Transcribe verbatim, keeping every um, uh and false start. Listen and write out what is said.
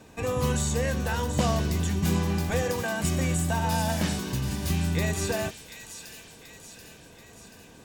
Scenda un po' più giù per una svista che c'è